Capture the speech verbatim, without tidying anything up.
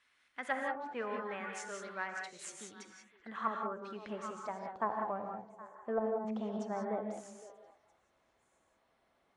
As I watched the old man slowly rise to his feet and hobble a few paces down the platform, the lines came to my lips.